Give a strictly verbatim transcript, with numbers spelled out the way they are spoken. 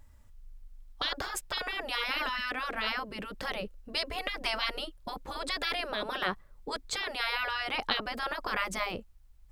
ଅଧସ୍ତନ ନ୍ୟାୟାଳୟର ରାୟ ବିରୁଦ୍ଧରେ ବିଭିନ୍ନ ଦେୱାନୀ ଓ ଫୌଜଦାରୀ ମାମଲା ଉଚ୍ଚ ନ୍ୟାୟାଳୟରେ ଆବେଦନ କରାଯାଏ ।